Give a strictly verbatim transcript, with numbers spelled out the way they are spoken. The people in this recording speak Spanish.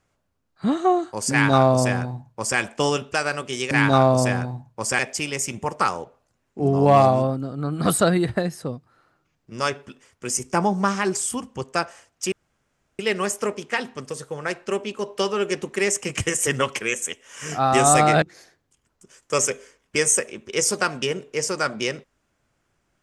¡Ah! O sea, o sea, No, o sea, todo el plátano que llega, o sea, no. o sea, Chile es importado. No, no, Wow, no, no, no sabía eso. no hay, pl- pero si estamos más al sur, pues está, Chile no es tropical, pues entonces como no hay trópico, todo lo que tú crees que crece no crece. Piensa Ah, que, entonces, piensa, eso también, eso también